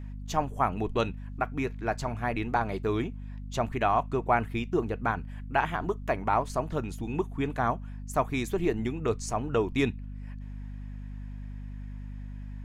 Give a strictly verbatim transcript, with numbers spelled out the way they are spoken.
trong khoảng một tuần, đặc biệt là trong hai đến ba ngày tới. Trong khi đó, cơ quan khí tượng Nhật Bản đã hạ mức cảnh báo sóng thần xuống mức khuyến cáo sau khi xuất hiện những đợt sóng đầu tiên.